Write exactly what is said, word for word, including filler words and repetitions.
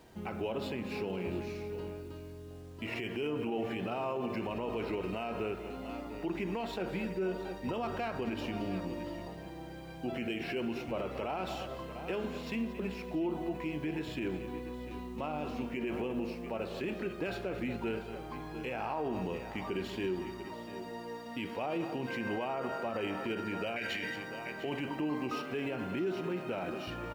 agora sem sonhos, e chegando ao final de uma nova jornada, porque nossa vida não acaba neste mundo. O que deixamos para trás é um simples corpo que envelheceu, mas o que levamos para sempre desta vida é a alma que cresceu e vai continuar para a eternidade, onde todos têm a mesma idade.